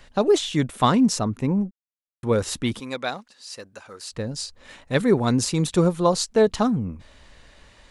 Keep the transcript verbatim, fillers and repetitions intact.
"I wish you'd find something worth speaking about," said the hostess. "Everyone seems to have lost their tongue."